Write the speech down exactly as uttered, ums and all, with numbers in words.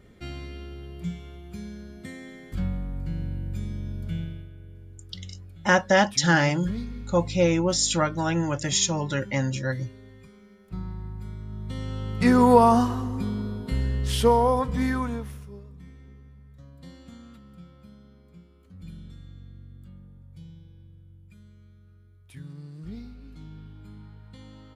At that time, Coquet was struggling with a shoulder injury. You are so beautiful.